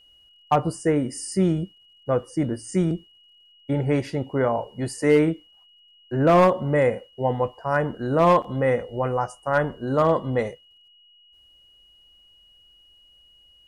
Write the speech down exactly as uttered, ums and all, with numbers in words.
how to say si, not si, the si in Haitian Creole. You say l'an mais one more time, l'an mais one last time, l'an mais.